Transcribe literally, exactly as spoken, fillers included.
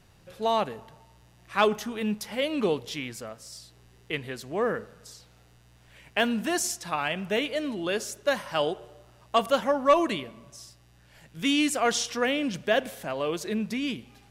plotted how to entangle Jesus in his words. And this time they enlist the help of the Herodians. These are strange bedfellows indeed.